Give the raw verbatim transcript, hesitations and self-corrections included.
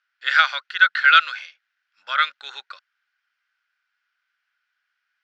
ଏହା ହକିର ଖେଳ ନୁହେଁ, ବରଂ କୁହୁକ।